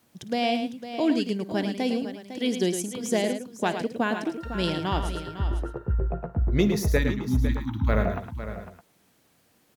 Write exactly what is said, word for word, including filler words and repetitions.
ou ligue no quarenta e um, três dois cinco zero, quatro quatro seis nove. Ministério Público do Paraná.